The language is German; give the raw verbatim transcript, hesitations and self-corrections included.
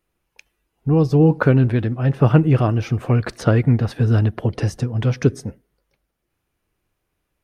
Nur so können wir dem einfachen iranischen Volk zeigen, dass wir seine Proteste unterstützen.